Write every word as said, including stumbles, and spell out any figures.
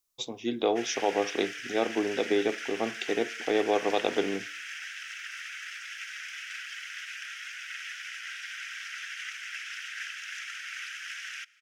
соң җил-давыл чыга башлый, яр буенда бәйләп куйган кәрәп кая барырга да белми.